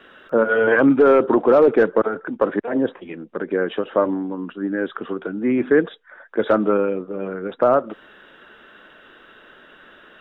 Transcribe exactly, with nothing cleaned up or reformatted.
Eh, hem de procurar que per, per fi d'any estiguin, perquè això es fa amb uns diners que surten diferents, que s'han de, de gastar